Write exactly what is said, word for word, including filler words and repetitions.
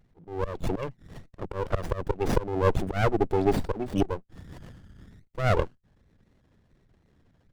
do lote, né? A falta deixando o lote vago depois da escolha vira. Cara,